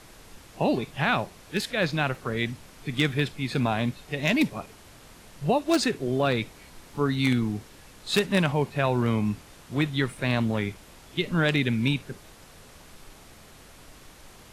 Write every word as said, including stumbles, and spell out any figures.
Holy cow, this guy's not afraid to give his peace of mind to anybody. What was it like for you sitting in a hotel room with your family, getting ready to meet the